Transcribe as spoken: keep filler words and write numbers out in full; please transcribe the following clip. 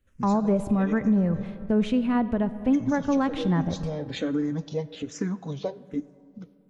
All this Margaret knew, though she had but a faint recollection of it. Dışarıda yemek yiyen kimse yok, o yüzden bir